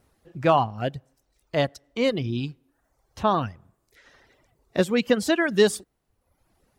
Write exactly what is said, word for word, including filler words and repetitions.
God at any time. As we consider this